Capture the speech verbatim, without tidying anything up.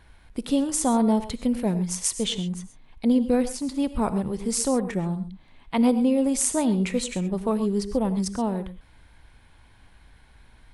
The king saw enough to confirm his suspicions, and he burst into the apartment with his sword drawn, and had nearly slain Tristram before he was put on his guard.